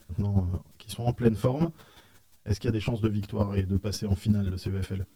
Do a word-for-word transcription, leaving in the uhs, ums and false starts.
maintenant, euh, qui sont en pleine forme. Est-ce qu'il y a des chances de victoire et de passer en finale de C E F L ?